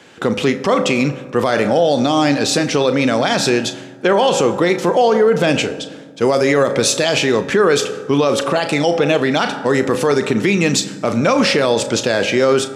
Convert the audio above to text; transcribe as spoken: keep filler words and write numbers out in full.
Complete Protein, providing all nine essential amino acids, they're also great for all your adventures. So whether you're a pistachio purist who loves cracking open every nut, or you prefer the convenience of no-shells pistachios,